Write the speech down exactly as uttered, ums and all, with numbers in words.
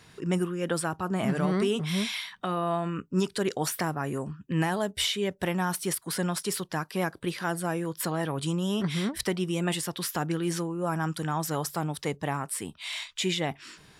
migruje do západnej mm-hmm, Európy. Mm-hmm. Um, niektorí ostávajú. Najlepšie pre nás tie skúsenosti sú také, ak prichádzajú celé rodiny, mm-hmm. vtedy vieme, že sa tu stabilizujú a nám tu naozaj ostanú v tej práci. Čiže